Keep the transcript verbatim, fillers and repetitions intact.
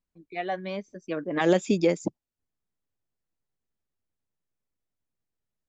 limpiar las mesas y ordenar las sillas.